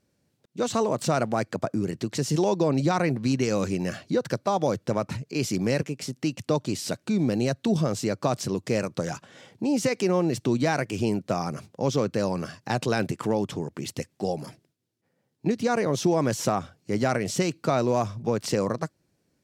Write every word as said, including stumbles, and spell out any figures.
Jos haluat saada vaikkapa yrityksesi logon Jarin videoihin, jotka tavoittavat esimerkiksi TikTokissa kymmeniä tuhansia katselukertoja, niin sekin onnistuu järkihintaan. Osoite on atlantic road tour piste com. Nyt Jari on Suomessa ja Jarin seikkailua voit seurata